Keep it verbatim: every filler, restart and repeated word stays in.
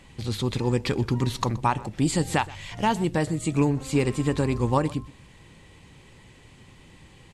Za sutra uveče u Tuburskom parku pisaca razni pesnici, glumci, recitatori govoriti